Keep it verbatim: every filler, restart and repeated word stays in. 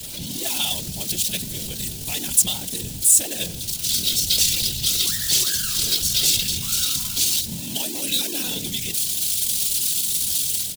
Ja, und heute strecken wir über den Weihnachtsmarkt in Celle. Moin Moin Lala, wie geht's?